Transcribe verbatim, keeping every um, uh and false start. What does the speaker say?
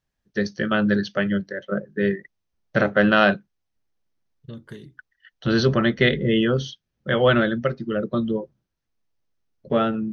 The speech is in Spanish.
de este man del español, de, Ra- de- de Rafael Nadal. Ok. Entonces se supone que ellos, eh, bueno, él en particular, cuando,